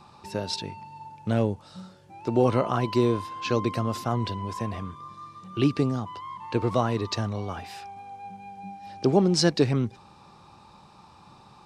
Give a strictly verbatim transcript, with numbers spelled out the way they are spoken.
thirsty. No, the water I give shall become a fountain within him, leaping up to provide eternal life." The woman said to him,